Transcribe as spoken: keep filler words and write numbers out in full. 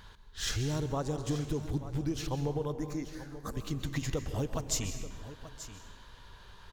Share বাজার জনিত বুদবুদের সম্ভাবনা দেখে আমি কিন্তু কিছুটা ভয় পাচ্ছি।